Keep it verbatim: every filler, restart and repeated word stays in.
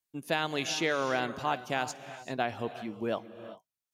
and family share around podcast, and I hope you will.